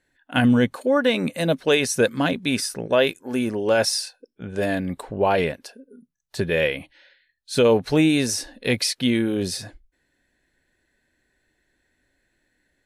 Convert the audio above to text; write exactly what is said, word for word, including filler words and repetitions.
I'm recording in a place that might be slightly less than quiet today, so please excuse